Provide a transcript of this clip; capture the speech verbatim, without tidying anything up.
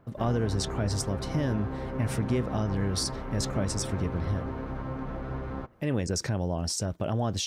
love others as Christ has loved him, and forgive others as Christ has forgiven him. Anyways, that's kind of a lot of stuff, but I wanted to